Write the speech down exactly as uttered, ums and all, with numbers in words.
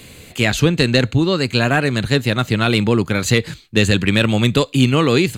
que a su entender pudo declarar emergencia nacional e involucrarse desde el primer momento y no lo hizo.